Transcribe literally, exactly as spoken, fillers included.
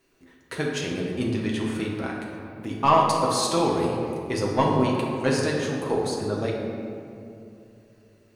Coaching and individual feedback. The Art of Story is a one-week residential course in the Lake